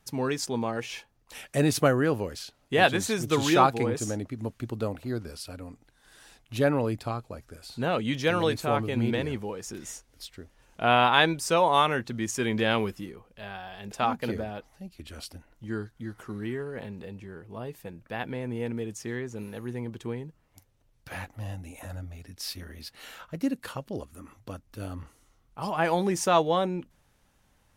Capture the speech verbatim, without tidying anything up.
It's Maurice LaMarche. And it's my real voice. Yeah, this is, is the is real shocking voice. To many people. People don't hear this. I don't generally talk like this. No, you generally in talk in media. Many voices. That's true. Uh, I'm so honored to be sitting down with you uh, and talking Thank about Thank you, Justin. Your your career and, and your life and Batman the Animated Series and everything in between. Batman the Animated Series. I did a couple of them, but um... oh, I only saw one